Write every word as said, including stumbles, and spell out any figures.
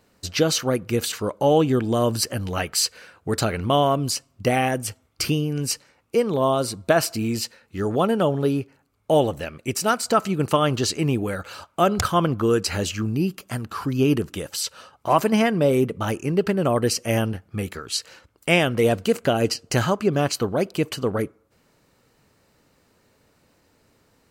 just right gifts for all your loves and likes. We're talking moms, dads, teens, in-laws, besties, your one and only, all of them. It's not stuff you can find just anywhere. Uncommon Goods has unique and creative gifts, often handmade by independent artists and makers. And they have gift guides to help you match the right gift to the right